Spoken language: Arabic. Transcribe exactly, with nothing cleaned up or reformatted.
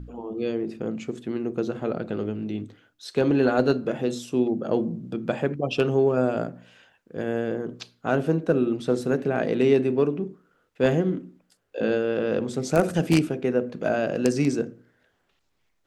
هو جامد فعلا، شفت منه كذا حلقة كانوا جامدين. بس كامل العدد بحسه او ب- بحبه عشان هو آه عارف انت المسلسلات العائلية دي برضو، فاهم؟ آه مسلسلات خفيفة كده بتبقى لذيذة.